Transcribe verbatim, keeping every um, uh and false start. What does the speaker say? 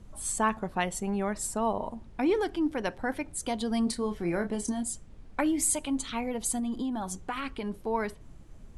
sacrificing your soul. Are you looking for the perfect scheduling tool for your business? Are you sick and tired of sending emails back and forth,